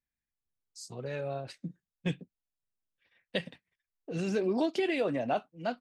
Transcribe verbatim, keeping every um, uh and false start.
それは。え、全然動けるようにはなな